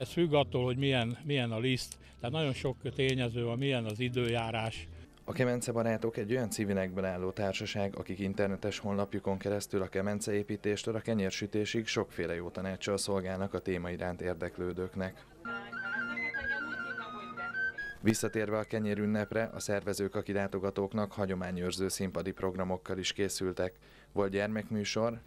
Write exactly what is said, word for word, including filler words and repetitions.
Ez függ attól, hogy milyen, milyen a liszt, tehát nagyon sok tényező van, milyen az időjárás. A Kemence Barátok egy olyan civilekből álló társaság, akik internetes honlapjukon keresztül a kemenceépítéstől a kenyérsütésig sokféle jó tanáccsal szolgálnak a téma iránt érdeklődőknek. Visszatérve a kenyérünnepre, a szervezők a kilátogatóknak hagyományőrző színpadi programokkal is készültek. Volt gyermekműsor,